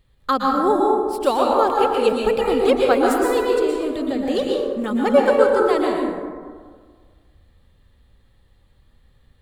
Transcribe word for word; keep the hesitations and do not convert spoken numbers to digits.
అబ్బో! Stock market ఎప్పటికంటే పై స్థాయికి చేరుకుంటుందంటే నమ్మలేకపోతున్నాను.